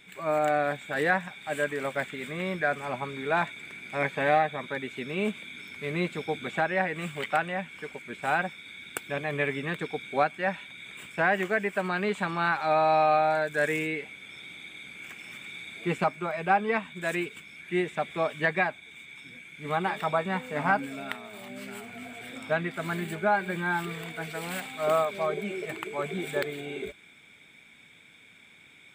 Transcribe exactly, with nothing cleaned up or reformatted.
uh, saya ada di lokasi ini dan alhamdulillah uh, saya sampai di sini. Ini cukup besar ya, ini hutan ya, cukup besar dan energinya cukup kuat ya. Saya juga ditemani sama uh, dari Ki Sabto Edan ya, dari Ki Sabto Jagat. Gimana kabarnya, sehat? Dan ditemani juga dengan uh, Pak Oji ya, Pak Oji dari